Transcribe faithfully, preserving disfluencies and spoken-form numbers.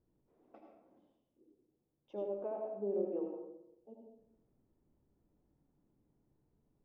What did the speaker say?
Четко вырубил.